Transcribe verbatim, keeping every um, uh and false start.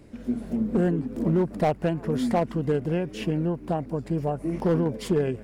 în lupta pentru statul de drept și în lupta împotriva corupției.